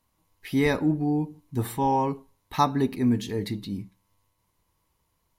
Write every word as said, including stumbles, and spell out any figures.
Pierre Ubu The Fall Public Image Ltd.